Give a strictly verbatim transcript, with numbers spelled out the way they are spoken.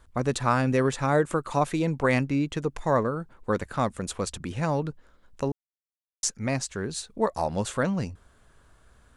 By the time they retired for coffee and brandy to the parlor where the conference was to be held, the masters were almost friendly.